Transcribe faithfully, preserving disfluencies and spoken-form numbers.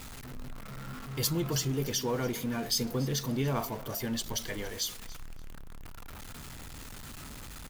Es muy posible que su obra original se encuentre escondida bajo actuaciones posteriores.